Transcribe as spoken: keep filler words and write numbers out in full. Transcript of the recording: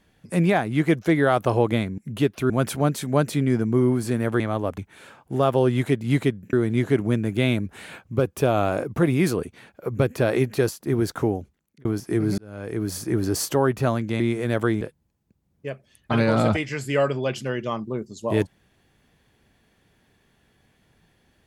And yeah, you could figure out the whole game, get through once once once you knew the moves in every game. I love the level. You could you could through and you could win the game, but uh, pretty easily. But uh, it just it was cool. It was it was uh, it was it was a storytelling game in every. Yep, and of course uh, it features the art of the legendary Don Bluth as well. It,